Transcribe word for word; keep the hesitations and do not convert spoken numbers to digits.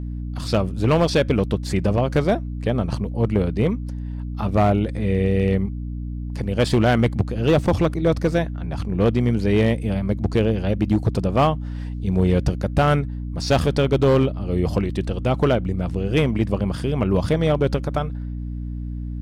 עכשיו, זה לא אומר שאפל לא תוציא דבר כזה, כן, אנחנו עוד לא יודעים, אבל אה, כנראה שאולי המקבוק אייר יהפוך להיות כזה, אנחנו לא יודעים אם זה יהיה, המקבוק אייר יראה בדיוק אותו דבר, אם הוא יהיה יותר קטן, מסך יותר גדול, הרי הוא יכול להיות יותר דק אולי, בלי מאווררים, בלי דברים אחרים, הלוח הם יהיה הרבה יותר קטן,